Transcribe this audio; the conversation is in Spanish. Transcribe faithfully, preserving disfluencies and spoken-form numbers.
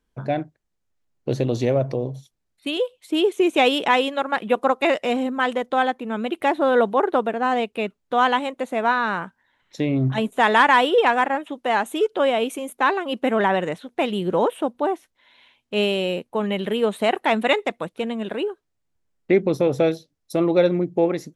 Huracán, pues se los lleva a todos. Sí, sí, sí, sí, ahí, ahí normal, yo creo que es mal de toda Latinoamérica eso de los bordos, ¿verdad? De que toda la gente se va a, Sí, a instalar ahí, agarran su pedacito y ahí se instalan, y pero la verdad eso es peligroso, pues, eh, con el río cerca, enfrente, pues tienen el río. sí, pues o sea, es- son lugares muy pobres y